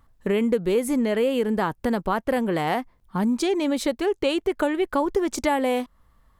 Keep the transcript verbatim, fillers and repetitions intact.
ரெண்டு பேசின் நிறைய இருந்த அத்தன பாத்திரங்கள, அஞ்சே நிமிஷத்தில் தேய்த்து கழுவி கவுத்து வச்சுட்டாளே...